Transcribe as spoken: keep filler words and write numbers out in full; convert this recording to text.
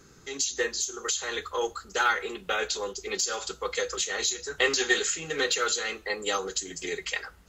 Incidenten zullen waarschijnlijk ook daar in het buitenland in hetzelfde pakket als jij zitten. En ze willen vrienden met jou zijn en jou natuurlijk leren kennen.